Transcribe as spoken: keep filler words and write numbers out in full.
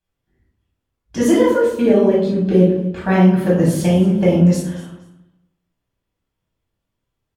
Does it ever feel like you've been praying for the same things